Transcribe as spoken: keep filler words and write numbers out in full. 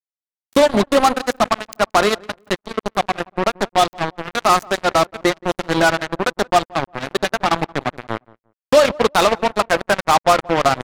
So ముఖ్యమంత్రికి సంబంధించిన పర్యటన షెడ్యూల్కు సంబంధించి కూడా చెప్పాల్సిన అవసరం ఉంది. రాష్ట్రంగా దాదాపు దేనికోసం వెళ్ళారనేది కూడా చెప్పాల్సిన అవసరం ఉంది, ఎందుకంటే మన ముఖ్యమంత్రి. సో ఇప్పుడు కల్వకుంట్ల కవితను కాపాడుకోవడానికి